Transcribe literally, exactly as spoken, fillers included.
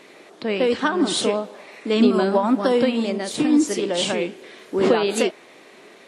對他們說：你們往對面的村子裏去，會立即